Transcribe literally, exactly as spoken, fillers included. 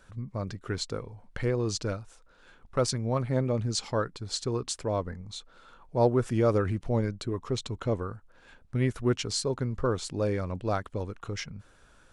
Monte Cristo, pale as death, pressing one hand on his heart to still its throbbings, while with the other he pointed to a crystal cover, beneath which a silken purse lay on a black velvet cushion.